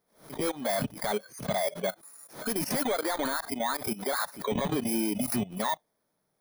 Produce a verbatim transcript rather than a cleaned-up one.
e un vertical spread. Quindi se guardiamo un attimo anche il grafico proprio di, di giugno,